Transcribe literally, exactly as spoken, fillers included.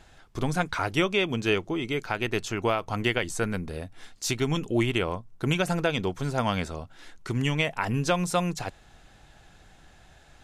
부동산 가격의 문제였고 이게 가계대출과 관계가 있었는데 지금은 오히려 금리가 상당히 높은 상황에서 금융의 안정성 자체